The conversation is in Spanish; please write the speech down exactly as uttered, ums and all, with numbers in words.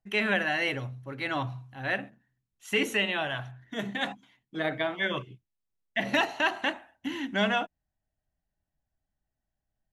Que es verdadero, ¿por qué no? A ver. Sí, señora. La cambió. No, no.